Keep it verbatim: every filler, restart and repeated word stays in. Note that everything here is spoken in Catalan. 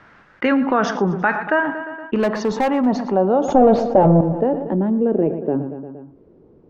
Té un cos compacte i l'accessori mesclador sol estar muntat en angle recte.